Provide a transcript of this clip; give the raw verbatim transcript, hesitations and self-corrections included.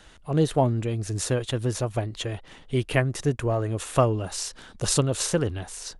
On his wanderings in search of his adventure, he came to the dwelling of Pholus, the son of Silenus,